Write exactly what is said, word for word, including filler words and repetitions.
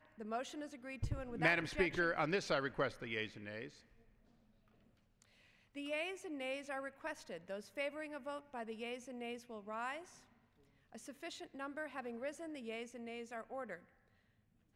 The motion is agreed to, and without Madam objection, Speaker, on this I request the yeas and nays. The yeas and nays are requested. Those favoring a vote by the yeas and nays will rise. A sufficient number having risen, the yeas and nays are ordered.